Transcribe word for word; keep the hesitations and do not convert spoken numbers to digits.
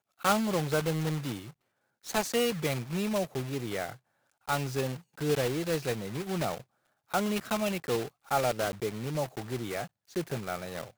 आं रंजादोंमोन दि सासे बेंकनि मावख'गिरिया आंजों गोरायै रायज्लायनायनि उनाव आंनि खामानिखौ आलादा बेंकनि मावख'गिरिया जोथोन लानायाव।